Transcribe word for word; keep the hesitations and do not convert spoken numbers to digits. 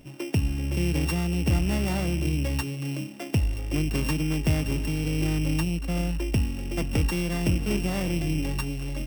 तेरे जाने का मलाई नहीं मुंतज़िर में था जो तेरे आने का अब तो तेरा इंतजार ही नहीं है।